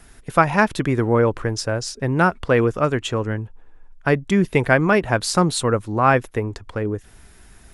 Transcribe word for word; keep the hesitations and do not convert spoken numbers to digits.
If I have to be the royal princess and not play with other children, I do think I might have some sort of live thing to play with.